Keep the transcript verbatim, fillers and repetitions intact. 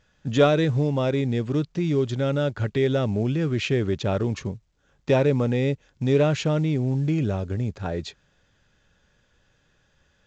જ્યારે હું મારી નિવૃત્તિ યોજનાના ઘટેલા મૂલ્ય વિશે વિચારું છું, ત્યારે મને નિરાશાની ઊંડી લાગણી થાય છે.